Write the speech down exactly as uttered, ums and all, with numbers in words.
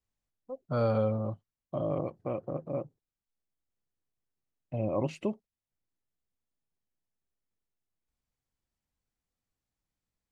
آه آه آه آه آه آه، أرسطو.